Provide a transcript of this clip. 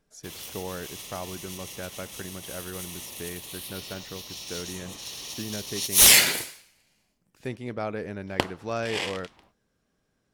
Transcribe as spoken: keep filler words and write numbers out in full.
It's short. It's probably been looked at by pretty much everyone in the space. There's no central custodian. So, you know, taking, thinking about it in a negative light or